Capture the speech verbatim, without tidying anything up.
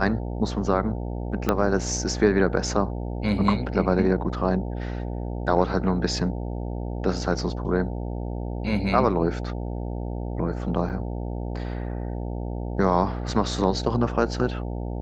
rein, muss man sagen. Mittlerweile ist es wieder besser. Man kommt Mhm, mittlerweile wieder mhm, gut rein. Dauert halt nur ein bisschen. Das ist halt so das Problem. Aber mhm. läuft. Läuft von daher. Ja, was machst du sonst noch in der Freizeit?